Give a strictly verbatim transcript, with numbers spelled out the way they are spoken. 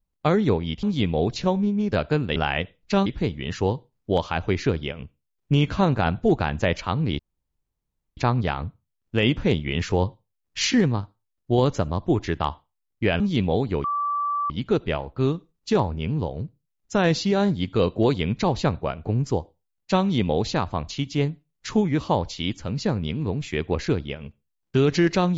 而有一天，一谋悄咪咪的跟雷来，张佩云说：“我还会摄影，你看敢不敢在厂里张扬？”雷佩云说：“是吗？我怎么不知道？原一谋有一个表哥叫宁龙，在西安一个国营照相馆工作。张艺谋下放期间，出于好奇，曾向宁龙学过摄影。得知张